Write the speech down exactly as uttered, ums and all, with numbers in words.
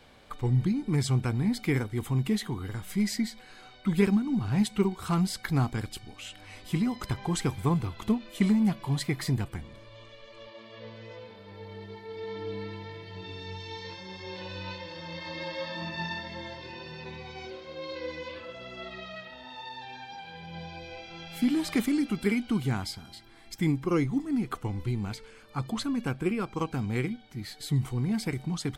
Εκπομπή με ζωντανές και ραδιοφωνικές ηχογραφήσεις του Γερμανού μαέστρου Hans Knappertsbusch χίλια οκτακόσια ογδόντα οκτώ με χίλια εννιακόσια εξήντα πέντε. Φίλες και φίλοι του Τρίτου, γεια σας. Στην προηγούμενη εκπομπή μας ακούσαμε τα τρία πρώτα μέρη της Συμφωνίας αριθμός